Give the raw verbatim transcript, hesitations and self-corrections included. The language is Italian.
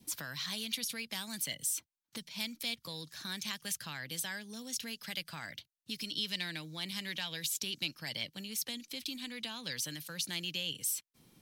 for high interest rate balances. The PenFed Gold contactless card is our lowest rate credit card. You can even earn a one hundred dollars statement credit when you spend fifteen hundred dollars in the first ninety days.